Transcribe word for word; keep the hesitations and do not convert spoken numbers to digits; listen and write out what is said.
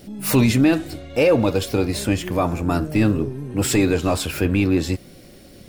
Felizmente, é uma das tradições que vamos mantendo no seio das nossas famílias e